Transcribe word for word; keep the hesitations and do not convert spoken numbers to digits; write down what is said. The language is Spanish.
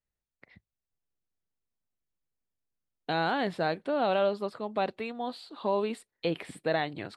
Ah, exacto. Ahora los dos compartimos hobbies extraños.